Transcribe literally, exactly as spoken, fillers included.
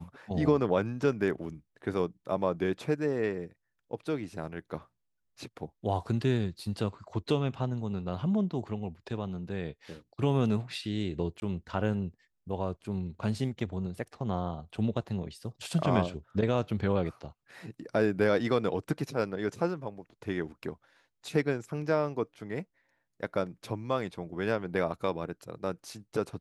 어. 이거는 완전 내 운. 그래서 아마 내 최대 업적이지 않을까 싶어. 와, 근데 진짜 그 고점에 파는 거는 난 한 번도 그런 걸 못 해봤는데, 어. 그러면은 혹시 너 좀 다른, 너가 좀 관심 있게 보는 섹터나 종목 같은 거 있어? 추천 좀 아, 해줘. 내가 좀 배워야겠다. 이- 아니 내가 이거는 어떻게 찾았나? 이거 찾은 방법도 되게 웃겨. 최근 상장한 것 중에 약간 전망이 좋은 거. 왜냐하면 내가 아까 말했잖아. 나 진짜